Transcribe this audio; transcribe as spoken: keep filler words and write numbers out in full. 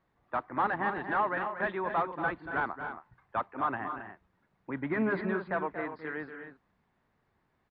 Doctor Monahan is now ready to tell you about tonight's drama. Doctor Monahan. We begin this new cavalcade series